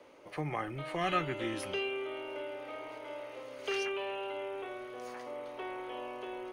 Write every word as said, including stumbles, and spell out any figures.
von meinem Vater gewesen.